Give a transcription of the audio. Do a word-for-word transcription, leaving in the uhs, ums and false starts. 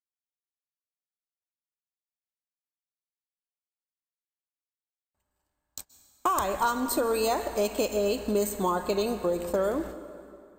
Hi, I'm Taria, aka Miss Marketing Breakthrough.